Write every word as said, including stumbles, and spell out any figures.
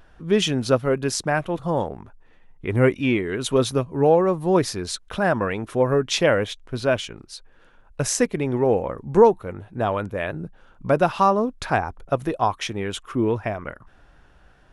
visions of her dismantled home. In her ears was the roar of voices clamoring for her cherished possessions, a sickening roar broken now and then by the hollow tap of the auctioneer's cruel hammer.